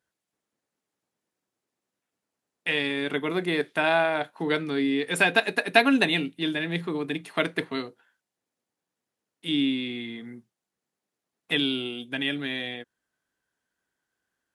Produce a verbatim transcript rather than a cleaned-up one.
Eh, recuerdo que estaba jugando y. O sea, está, está- estaba con el Daniel. Y el Daniel me dijo como tenéis que jugar este juego. Y el Daniel me,